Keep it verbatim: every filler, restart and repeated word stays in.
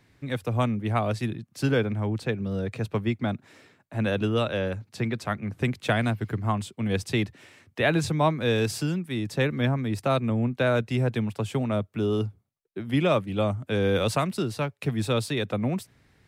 efterhånden. Vi har også i, tidligere i den her udtale med Kasper Wigman. Han er leder af tænketanken Think China ved Københavns Universitet. Det er lidt som om, øh, siden vi talte med ham i starten af ugen, der er de her demonstrationer blevet vildere og vildere. Øh, og samtidig så kan vi så se, at der er nogle